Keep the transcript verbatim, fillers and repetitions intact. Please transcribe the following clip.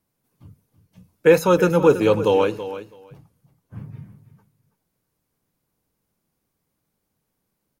Beth oedd y newyddion ddoe?